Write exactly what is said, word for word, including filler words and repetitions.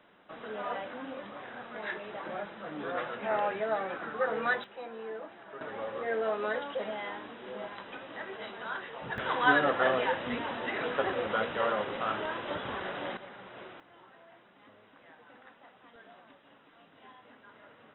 Oh, you little, little munchkin, you. You're a little munchkin. Yeah. That's a lot of fun. Yeah, things to do. Stuff in the backyard all the time.